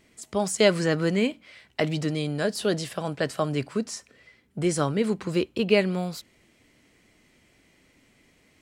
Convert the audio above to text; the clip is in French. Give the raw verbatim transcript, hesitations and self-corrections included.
Pensez à vous abonner, à lui donner une note sur les différentes plateformes d'écoute. Désormais, vous pouvez également